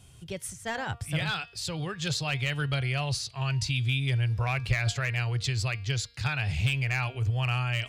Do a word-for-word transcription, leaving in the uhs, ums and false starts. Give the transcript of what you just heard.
He gets set up. So. Yeah, so we're just like everybody else on T V and in broadcast right now, which is like just kind of hanging out with one eye